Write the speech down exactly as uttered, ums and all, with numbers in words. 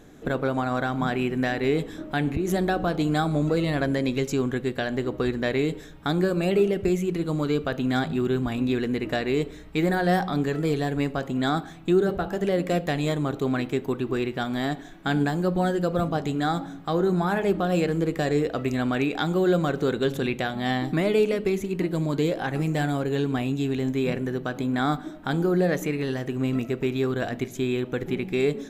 பிரபலமானவராக மாறி இருந்தார். அண்ட் ரீசெண்டாக பார்த்தீங்கன்னா மும்பையில் நடந்த நிகழ்ச்சி ஒன்றுக்கு கலந்துக்க போயிருந்தார். அங்கே மேடையில் பேசிகிட்டு இருக்கும் போதே பார்த்தீங்கன்னா இவர் மயங்கி விழுந்திருக்காரு. இதனால் அங்கேருந்து எல்லாருமே பார்த்தீங்கன்னா இவரை பக்கத்தில் இருக்க தனியார் மருத்துவமனைக்கு கூட்டி போயிருக்காங்க. அண்ட் அங்கே போனதுக்கப்புறம் பார்த்தீங்கன்னா அவர் மாரடைப்பால் இறந்திருக்காரு அப்படிங்கிற மாதிரி அங்கே உள்ள மருத்துவர்கள் சொல்லிட்டாங்க. மேடையில் பேசிக்கிட்டு இருக்கும் போதே அரவிந்த் அவர்கள் மயங்கி விழுந்து இறந்தது பார்த்தீங்கன்னா அங்கே உள்ள ரசிகர்கள் எல்லாத்துக்குமே மிகப்பெரிய ஒரு அதிர்ச்சியை ஏற்படுத்தியிருக்கு.